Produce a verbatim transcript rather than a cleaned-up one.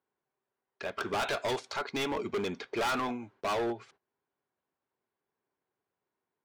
Der private Auftragnehmer übernimmt Planung, Bau,